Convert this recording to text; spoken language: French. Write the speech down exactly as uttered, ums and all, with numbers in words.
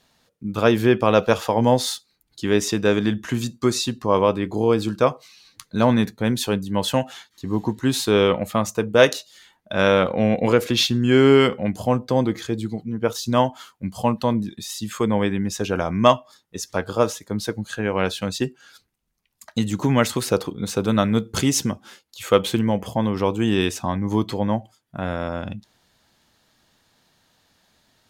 drivé par la performance, qui va essayer d'aller le plus vite possible pour avoir des gros résultats. Là, on est quand même sur une dimension qui est beaucoup plus, euh, on fait un step back, euh, on, on réfléchit mieux, on prend le temps de créer du contenu pertinent, on prend le temps, de, s'il faut, d'envoyer des messages à la main, et c'est pas grave, c'est comme ça qu'on crée les relations aussi. Et du coup, moi, je trouve que ça, ça donne un autre prisme qu'il faut absolument prendre aujourd'hui, et c'est un nouveau tournant. Euh...